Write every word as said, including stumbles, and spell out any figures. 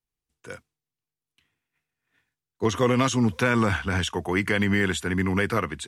Koska olen asunut täällä lähes koko ikäni, mielestäni minun ei tarvitse